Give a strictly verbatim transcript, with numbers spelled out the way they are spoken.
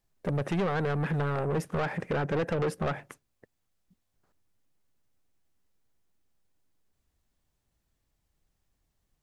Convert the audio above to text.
طب ما تيجي معانا يا عم، احنا ناقصنا واحد كده، ثلاثة وناقصنا واحد.